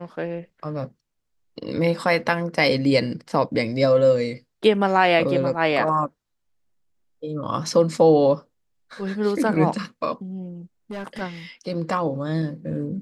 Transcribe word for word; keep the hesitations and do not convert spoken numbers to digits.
โอเคเอาแบบไม่ค่อยตั้งใจเรียนสอบอย่างเดียวเลยเกมอะไรเอออะเกมแล้วก็อะไรอะเองเหรอโซนโฟ อุ้ยไม่รู้จัก หรอกรู้จักเปล่าอืมยากจังเกมเก่ามากเออ